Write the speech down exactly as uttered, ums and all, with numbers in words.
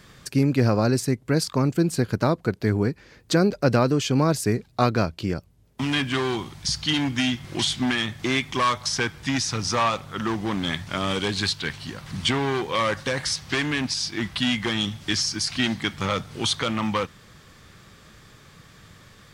Scheme के हवाले से एक प्रेस कॉन्फ्रेंस से खिताब करते हुए चंद अदादो शुमार से आगाह किया। हमने जो स्कीम दी उसमें एक लाख सैंतीस हजार लोगों ने रजिस्टर किया। जो टैक्स पेमेंट्स की गई इस स्कीम के तहत उसका नंबर